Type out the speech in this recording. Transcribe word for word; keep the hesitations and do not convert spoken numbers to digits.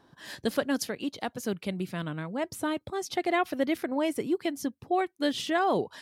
The footnotes for each episode can be found on our website. Plus, check it out for the different ways that you can support the show.